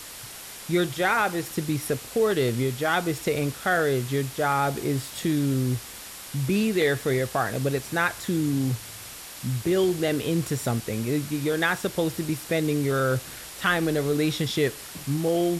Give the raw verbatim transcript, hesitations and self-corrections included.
Your job is to be supportive. Your job is to encourage. Your job is to be there for your partner, but it's not to build them into something. You're not supposed to be spending your time in a relationship mold